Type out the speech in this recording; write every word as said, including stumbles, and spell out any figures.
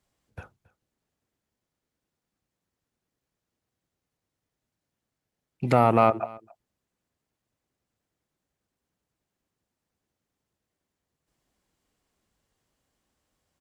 لا لا لا.